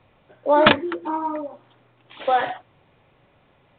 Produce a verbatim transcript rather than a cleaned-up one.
Well, but